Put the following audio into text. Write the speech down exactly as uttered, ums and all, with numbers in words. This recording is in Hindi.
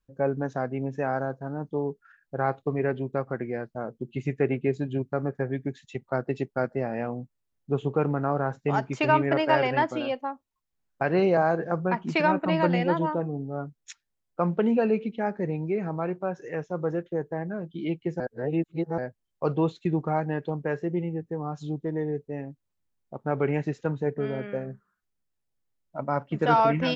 कल मैं शादी में से आ रहा था ना, तो रात को मेरा जूता फट गया था, तो किसी तरीके से जूता मैं फेविक्विक से चिपकाते चिपकाते आया हूँ। तो शुक्र मनाओ रास्ते तो में अच्छी किसी ने मेरा कंपनी का पैर नहीं लेना पड़ा। चाहिए था। अरे यार, अब मैं अच्छी इतना कंपनी का कंपनी का लेना था। जूता लूंगा? कंपनी का लेके क्या करेंगे? हमारे पास ऐसा बजट रहता है ना कि एक के साथ रह ही है। और दोस्त की दुकान है तो हम पैसे भी नहीं देते, वहां से जूते ले लेते हैं, अपना बढ़िया सिस्टम सेट हो जाता है। हम्म। अब आपकी तरह जाओ थोड़ी ना।